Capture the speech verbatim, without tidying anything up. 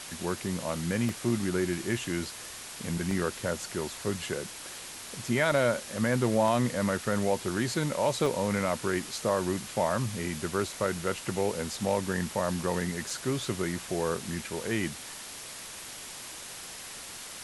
working on many food-related issues in the New York Catskills Foodshed. Tiana, Amanda Wong, and my friend Walter Reeson also own and operate Star Root Farm, a diversified vegetable and small grain farm growing exclusively for mutual aid.